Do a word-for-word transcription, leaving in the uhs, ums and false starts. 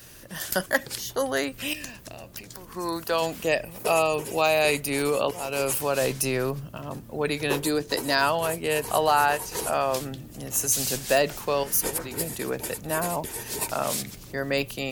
Actually, uh, people who don't get uh, why I do a lot of what I do, um, what are you going to do with it now? I get a lot. Um, this isn't a bed quilt, so what are you going to do with it now? Um, you're making